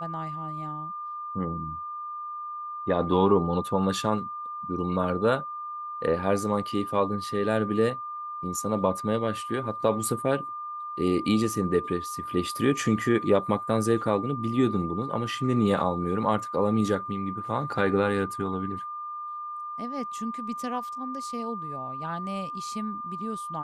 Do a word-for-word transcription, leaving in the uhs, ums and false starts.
ben Ayhan ya. Hmm. Ya doğru, monotonlaşan durumlarda e, her zaman keyif aldığın şeyler bile insana batmaya başlıyor. Hatta bu sefer e, iyice seni depresifleştiriyor. Çünkü yapmaktan zevk aldığını biliyordum bunun ama şimdi niye almıyorum, artık alamayacak mıyım gibi falan kaygılar yaratıyor olabilir. Evet, çünkü bir taraftan da şey oluyor. Yani işim biliyorsun